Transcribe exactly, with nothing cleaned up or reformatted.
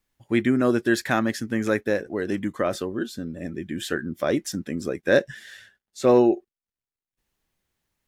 we do know that there's comics and things like that where they do crossovers and, and they do certain fights and things like that. So